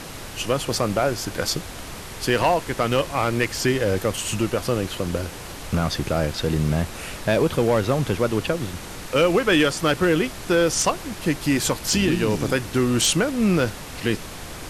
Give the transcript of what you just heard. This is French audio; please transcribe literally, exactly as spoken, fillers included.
Souvent, soixante balles, c'est assez. C'est rare que tu en as en excès euh, quand tu tues deux personnes avec soixante balles. Non, c'est clair, solidement. Euh, outre Warzone, tu as joué à d'autres choses? Euh, oui, ben il y a Sniper Elite cinq qui est sorti oui. il y a peut-être deux semaines. Je l'ai